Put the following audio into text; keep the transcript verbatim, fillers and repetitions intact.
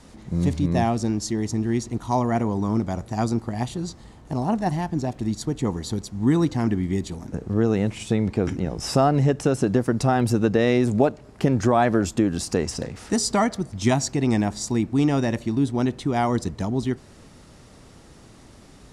mm-hmm. fifty thousand serious injuries. In Colorado alone, about one thousand crashes. And a lot of that happens after these switchovers, so it's really time to be vigilant. Really interesting because, you know, sun hits us at different times of the days. What can drivers do to stay safe? This starts with just getting enough sleep. We know that if you lose one to two hours, it doubles your